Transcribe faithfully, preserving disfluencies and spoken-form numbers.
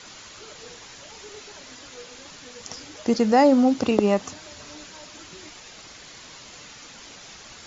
передай ему привет